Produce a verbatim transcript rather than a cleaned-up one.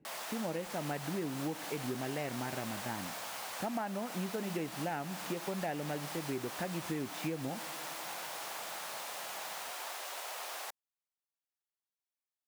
timore sama dwe wuok e dwe maler mar Ramadhan. Kamano nyiso ni Jo-Islam tieko ndalo ma gisebedo ka gitweyo chiemo